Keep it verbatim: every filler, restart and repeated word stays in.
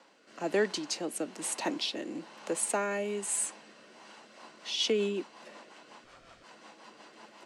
other details of this tension, the size, shape,